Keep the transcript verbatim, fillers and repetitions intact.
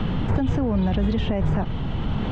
Станционно разрешается